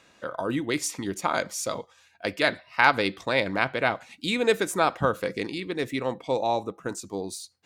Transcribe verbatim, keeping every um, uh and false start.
Or are you wasting your time? So again, have a plan, map it out, even if it's not perfect. And even if you don't pull all the principles